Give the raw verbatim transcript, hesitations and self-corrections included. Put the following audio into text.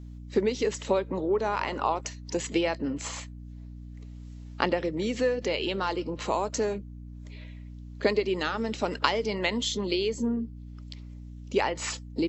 Für mich ist Volkenroda ein Ort des Werdens. An der Remise der ehemaligen Pforte könnt ihr die Namen von all den Menschen lesen, die als